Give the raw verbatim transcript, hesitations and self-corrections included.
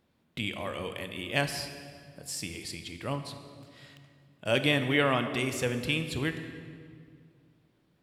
D R O N E S. That's C A C G Drones. Again, we are on day seventeen, so we're